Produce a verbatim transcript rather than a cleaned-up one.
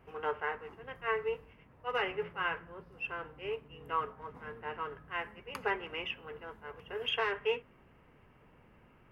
مناظره بدون قلبی ما برای فردا دوشنبه گیلان، مازندران، اردبیل و نیمه شمالی آذربایجان شرقی